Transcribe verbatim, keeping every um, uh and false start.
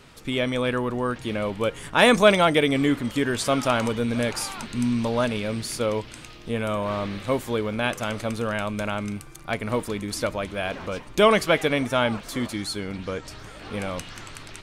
P emulator would work, you know, but I am planning on getting a new computer sometime within the next millennium, so, you know, um, hopefully when that time comes around, then I'm, I can hopefully do stuff like that, but don't expect it anytime too, too soon, but, you know,